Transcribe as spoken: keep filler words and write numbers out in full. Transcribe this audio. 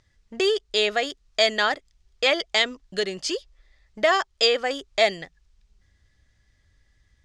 DAY NR LM గురించి డ ఏవై ఎన్.